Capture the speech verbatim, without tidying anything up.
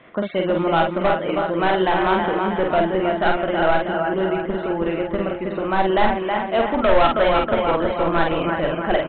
Kosheega munaasabad ay Somaliland maanta u dabaaldegaysa afar iyo labaatan guuradii ka soo wareegtay markii Somaliland ay ku dhawaaqday ka soo Soomaaliya inteeda kale